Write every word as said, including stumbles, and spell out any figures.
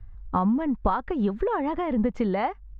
அம்மன் பார்க்க எவ்வளவு அழகா இருந்துச்சுல்ல?